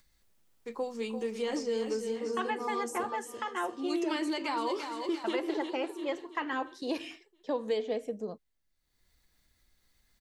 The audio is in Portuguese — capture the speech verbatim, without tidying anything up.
Fico ouvindo e viajando. Assim, talvez seja até o mesmo canal que... Muito mais legal. Talvez seja até esse mesmo canal que, que eu vejo esse do...